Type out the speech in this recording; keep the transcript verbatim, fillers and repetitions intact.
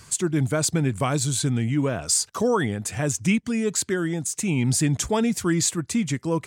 Investment advisors in the U S, Corient has deeply experienced teams in twenty-three strategic locations.